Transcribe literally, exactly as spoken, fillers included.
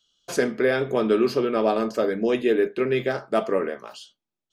Se emplean cuando el uso de una balanza de muelle electrónica da problemas.